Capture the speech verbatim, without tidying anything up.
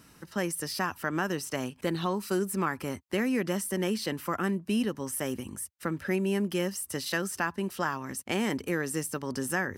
place to shop for Mother's Day than Whole Foods Market. They're your destination for unbeatable savings, from premium gifts to show-stopping flowers and irresistible desserts.